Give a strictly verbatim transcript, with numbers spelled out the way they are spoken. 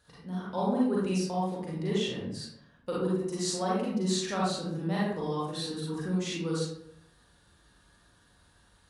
Not only with these awful conditions, but with the dislike and distrust of the medical officers with whom she was